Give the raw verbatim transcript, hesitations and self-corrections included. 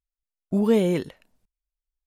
Ureel.